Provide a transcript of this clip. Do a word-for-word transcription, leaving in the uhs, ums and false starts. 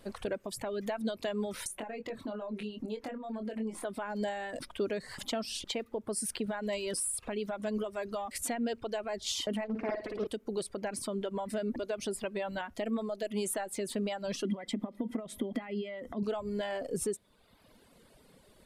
które powstały dawno temu w starej technologii, nietermomodernizowane, w których wciąż ciepło pozyskiwane jest z paliwa węglowego. Chcemy podawać rękę tego typu gospodarstwom domowym, bo dobrze zrobiona termomodernizacja z wymianą źródła ciepła po prostu daje ogromne zyski.